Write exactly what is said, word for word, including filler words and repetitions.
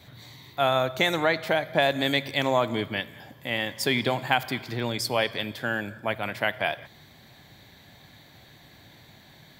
Uh, can the right trackpad mimic analog movement, and so you don't have to continually swipe and turn like on a trackpad?